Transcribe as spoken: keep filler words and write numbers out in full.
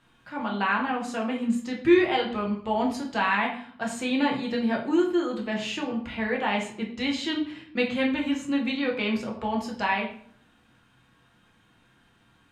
kommer Lana jo så med hendes debutalbum Born to Die, og senere i den her udvidede version Paradise Edition med kæmpe hitsende Video Games og Born to Die.